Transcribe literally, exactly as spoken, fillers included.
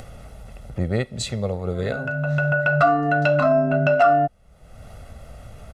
Wie weet, misschien wel over de W L.